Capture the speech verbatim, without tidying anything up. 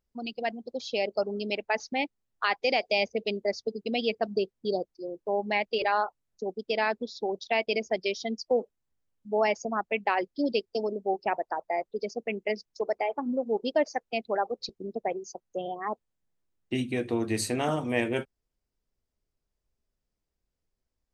होने के बाद मैं तुझको शेयर करूंगी। मेरे पास में आते रहते हैं ऐसे पिंटरेस्ट पे, क्योंकि मैं ये सब देखती रहती हूँ। तो मैं तेरा जो भी तेरा तू सोच रहा है, तेरे सजेशंस को वो ऐसे वहां पे डालती हूँ, देखते वो वो क्या बताता है। तो जैसे पिंटरेस्ट जो बताएगा हम लोग वो भी कर सकते हैं, थोड़ा बहुत चिकन तो कर ही सकते हैं यार। ठीक है, तो जैसे ना मैं अगर